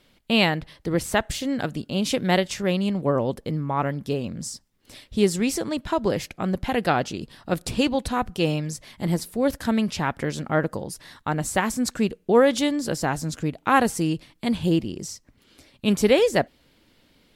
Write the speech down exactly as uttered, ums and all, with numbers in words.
and the reception of the ancient Mediterranean world in modern games. He has recently published on the pedagogy of tabletop games and has forthcoming chapters and articles on Assassin's Creed Origins, Assassin's Creed Odyssey, and Hades. In today's episode,